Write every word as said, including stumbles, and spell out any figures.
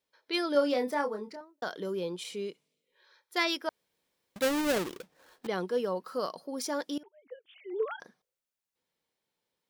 并留言在文章的留言区。在一个冬夜里，两个游客互相依偎着取暖。